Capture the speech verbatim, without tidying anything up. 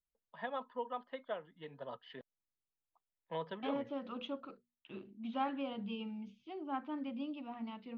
hemen program tekrar yeniden akışıyor. Anlatabiliyor muyum? Evet evet, o çok e, güzel bir yere değinmişsin. Zaten dediğin gibi hani atıyorum